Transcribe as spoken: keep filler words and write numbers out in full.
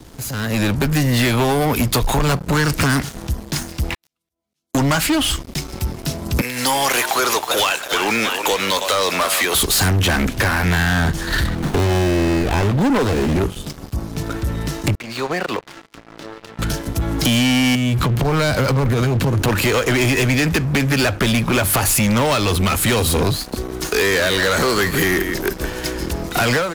Y de repente llegó y tocó la puerta un mafioso. No recuerdo cuál, pero un connotado mafioso, Sam Giancana, eh, alguno de ellos, y pidió verlo. Y Coppola, porque, porque evidentemente la película fascinó a los mafiosos, eh, al grado de que, al grado de